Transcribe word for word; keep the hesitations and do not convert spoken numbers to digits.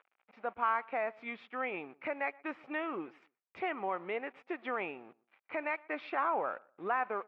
to the podcast you stream. Connect the snooze, ten more minutes to dream. Connect the shower, lather